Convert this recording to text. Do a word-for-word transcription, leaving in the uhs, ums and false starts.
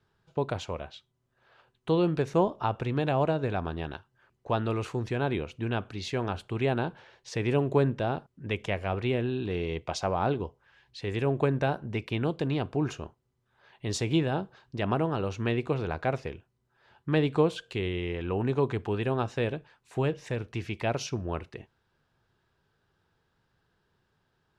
pocas horas. Todo empezó a primera hora de la mañana, cuando los funcionarios de una prisión asturiana se dieron cuenta de que a Gabriel le pasaba algo. Se dieron cuenta de que no tenía pulso. Enseguida llamaron a los médicos de la cárcel. Médicos que lo único que pudieron hacer fue certificar su muerte.